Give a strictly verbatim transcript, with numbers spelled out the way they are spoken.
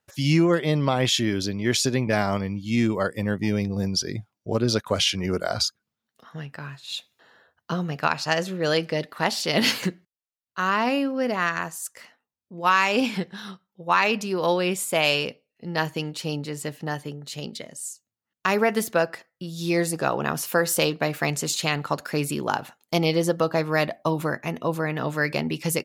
If you are in my shoes and you're sitting down and you are interviewing Lindsay, what is a question you would ask? Oh my gosh. Oh my gosh. That is a really good question. I would ask, why, why do you always say nothing changes if nothing changes? I read this book years ago when I was first saved by Francis Chan called Crazy Love. And it is a book I've read over and over and over again because it